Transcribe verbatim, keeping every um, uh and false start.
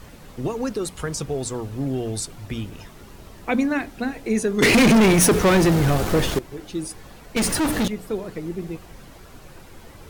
what would those principles or rules be? I mean, that that is a really surprisingly hard question, which is it's tough because you'd thought, okay, you've been doing